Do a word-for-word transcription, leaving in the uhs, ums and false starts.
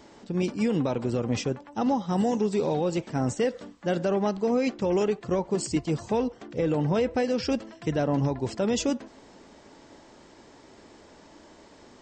ایون برگزار می شد. اما همان روز آغاز کنسرت در درآمدگاه های تالار کراکوس سیتی هال اعلان های پیدا شد که در آنها گفته می شد